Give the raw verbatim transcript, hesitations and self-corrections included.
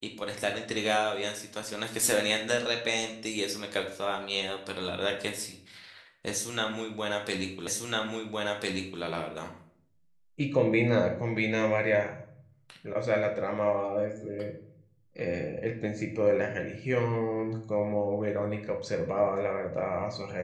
y por estar intrigado habían situaciones que se venían de repente y eso me causaba miedo, pero la verdad que sí, es una muy buena película, es una muy buena película, la verdad. Y combina, combina varias, o sea, la trama va desde eh, el principio de la religión, cómo Verónica observaba la verdad a su